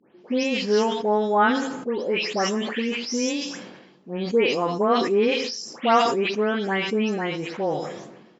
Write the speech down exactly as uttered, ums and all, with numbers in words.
P zero four one two eight seven three C. When date of birth is twelve April nineteen ninety-four.